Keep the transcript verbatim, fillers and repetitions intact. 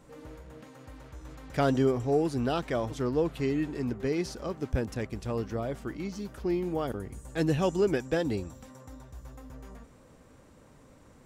Conduit holes and knockouts are located in the base of the Pentec IntelliDrive for easy, clean wiring and to help limit bending.